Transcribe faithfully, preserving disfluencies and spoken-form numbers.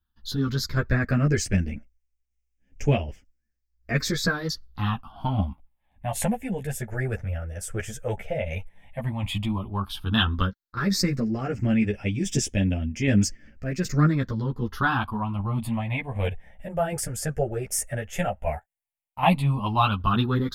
so you'll just cut back on other spending. twelve. Exercise at home. Now, some of you will disagree with me on this, which is okay. Everyone should do what works for them, but I've saved a lot of money that I used to spend on gyms by just running at the local track or on the roads in my neighborhood and buying some simple weights and a chin-up bar. I do a lot of body weight exercise